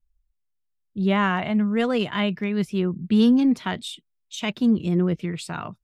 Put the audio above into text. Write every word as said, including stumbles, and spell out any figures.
Yeah. And really, I agree with you. Being in touch, checking in with yourself.